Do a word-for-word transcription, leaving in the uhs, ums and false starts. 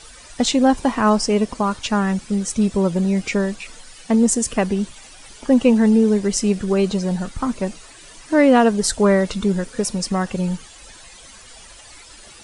As she left the house, eight o'clock chimed from the steeple of a near church, and Missus Kebby, clinking her newly received wages in her pocket, hurried out of the square to do her Christmas marketing.